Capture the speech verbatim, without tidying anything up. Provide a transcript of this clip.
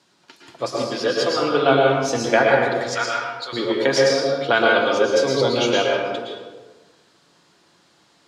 Was die Besetzung anbelangt, sind Werke mit Gesang sowie Orchester kleinerer Besetzung seine Schwerpunkte.